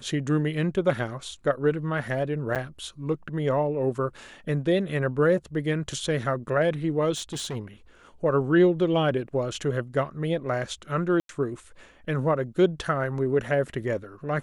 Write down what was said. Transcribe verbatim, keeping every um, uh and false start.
She drew me into the house, got rid of my hat and wraps, looked me all over, and then in a breath began to say how glad he was to see me, what a real delight it was to have got me at last under its roof, and what a good time we would have together, like